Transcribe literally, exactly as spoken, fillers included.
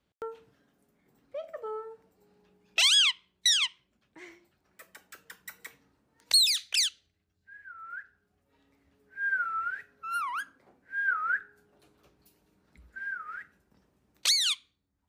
Peekaboo.